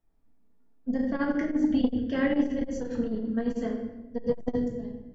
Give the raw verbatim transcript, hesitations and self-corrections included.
The falcon's beak carries bits of me, myself, the desert's men.